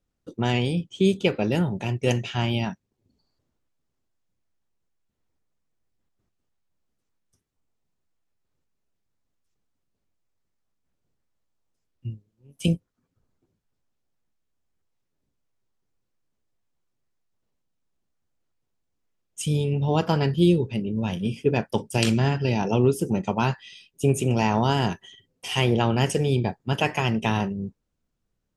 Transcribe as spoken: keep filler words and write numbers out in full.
ไหมที่เกี่ยวกับเรื่องของการเตือนภัยอ่ะอืมจริงจริงเพราะว่าตอนนั้นที่อยู่แผ่นดินไหวนี่คือแบบตกใจมากเลยอ่ะเรารู้สึกเหมือนกับว่าจริงๆแล้วว่าไทยเราน่าจะมีแบบมาตรการการ